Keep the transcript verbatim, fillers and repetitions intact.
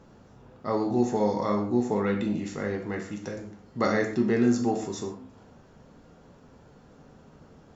I will go for I will go for riding if I have my free time but I have to balance both also